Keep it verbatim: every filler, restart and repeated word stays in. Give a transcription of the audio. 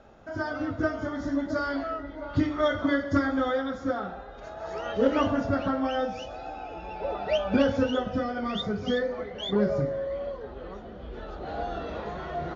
Time, thanks every single time. King Earthquake time now, you understand? With enough respect and manners. Blessed love to all the masters, say, blessed.